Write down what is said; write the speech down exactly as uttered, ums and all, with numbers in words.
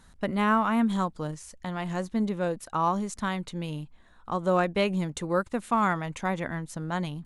But now I am helpless, and my husband devotes all his time to me, although I beg him to work the farm and try to earn some money.